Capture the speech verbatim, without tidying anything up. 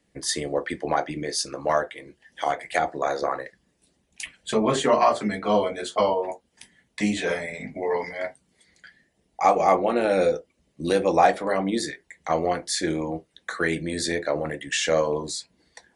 and seeing where people might be missing the mark and how I could capitalize on it. So what's your ultimate goal in this whole DJing world, man? I, I want to live a life around music. I want to create music. I want to do shows.